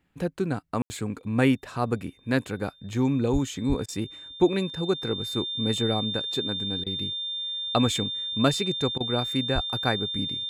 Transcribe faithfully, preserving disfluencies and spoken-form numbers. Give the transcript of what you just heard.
ꯌꯥꯟꯊꯠꯇꯨꯅ ꯑꯃꯁꯨꯡ ꯃꯩ ꯊꯥꯕꯒꯤ ꯅꯠꯇ꯭ꯔꯒ ꯓꯨꯝ ꯂꯧꯎ ꯁꯤꯡꯎ ꯑꯁꯤ ꯄꯨꯛꯅꯤꯡ ꯊꯧꯒꯠꯇ꯭ꯔꯕꯁꯨ ꯃꯤꯖꯣꯔꯥꯝꯗ ꯆꯠꯅꯗꯨꯅ ꯂꯩꯔꯤ꯫ ꯑꯃꯁꯨꯡ ꯃꯁꯤꯒꯤ ꯇꯣꯄꯣꯒ꯭ꯔꯥꯐꯤꯗ ꯑꯀꯥꯏꯕ ꯄꯤꯔꯤ꯫